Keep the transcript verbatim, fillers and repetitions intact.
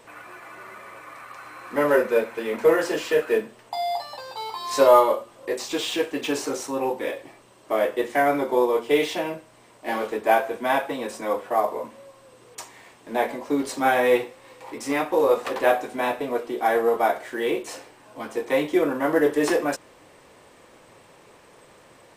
Remember that the encoders has shifted, so it's just shifted just this little bit. But it found the goal location, and with adaptive mapping it's no problem. And that concludes my example of adaptive mapping with the iRobot Create. I want to thank you, and remember to visit my